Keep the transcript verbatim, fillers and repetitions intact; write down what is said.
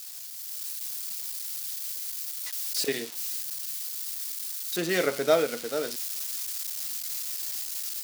Sí. Sí, sí, respetable, respetable.